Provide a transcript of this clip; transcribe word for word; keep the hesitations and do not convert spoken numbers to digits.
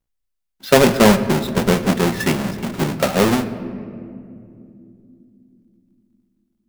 Some examples of everyday scenes include the home,